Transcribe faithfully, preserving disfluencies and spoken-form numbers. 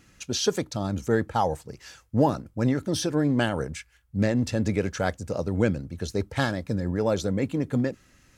specific times very powerfully. One, when you're considering marriage, men tend to get attracted to other women because they panic and they realize they're making a commitment